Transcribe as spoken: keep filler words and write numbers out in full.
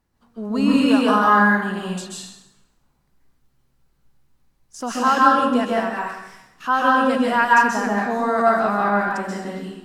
We are an age. So how do we get back? How do we get back to that core of our identity?